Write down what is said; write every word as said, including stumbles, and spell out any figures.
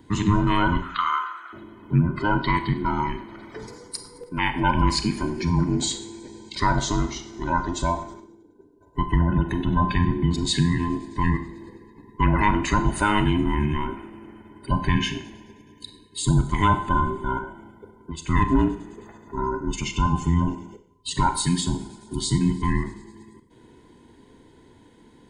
As a girl now, we were contacted by Matt Ludwinski from Junior's Travel Centers in Arkansas. But they were looking to locate a business here, but they were having trouble finding a uh, location. So with the help of uh, Mister Edward, uh, Mister Stubblefield, Scott Cecil, the city of Baylor,